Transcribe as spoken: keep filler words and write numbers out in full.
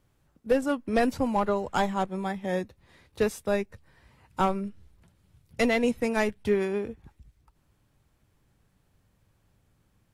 there's a mental model I have in my head, just like um, in anything I do,